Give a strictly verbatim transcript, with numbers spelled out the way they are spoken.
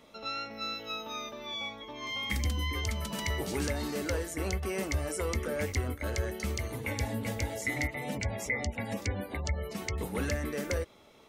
Ukulandelwa izinkinga zoqeda emphakathini. Ukulandelwa izinkinga zoqeda emphakathini. Ukulandelwa